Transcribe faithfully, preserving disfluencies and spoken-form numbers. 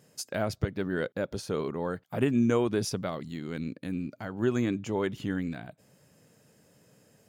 aspect of your episode, or I didn't know this about you, and and I really enjoyed hearing that.